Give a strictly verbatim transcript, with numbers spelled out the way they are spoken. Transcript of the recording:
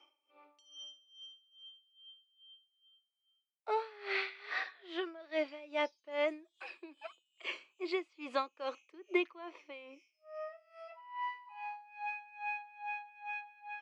Oh, je me réveille à peine. Je suis encore toute décoiffée.